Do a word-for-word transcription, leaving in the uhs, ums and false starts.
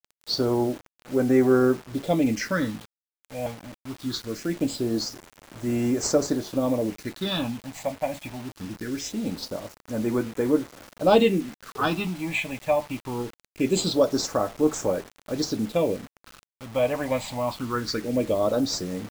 So when they were becoming entrained uh, with the use of those frequencies, the associated phenomena would kick in, and sometimes people would think that they were seeing stuff, and they would, they would, and I didn't, I didn't usually tell people, okay, this is what this track looks like. I just didn't tell them. But every once in a while, somebody was like, oh my God, I'm seeing.